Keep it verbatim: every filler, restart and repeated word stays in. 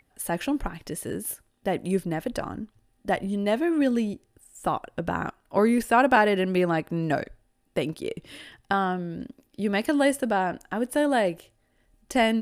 sexual practices that you've never done, that you never really thought about, or you thought about it and be like, no, thank you. Um, you make a list about, I would say like ten